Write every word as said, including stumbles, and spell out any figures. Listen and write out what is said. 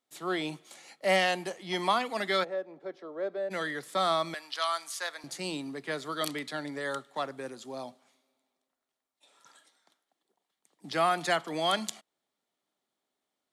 three. And you might want to go ahead and put your ribbon or your thumb in John seventeen, because we're going to be turning there quite a bit as well. John chapter one.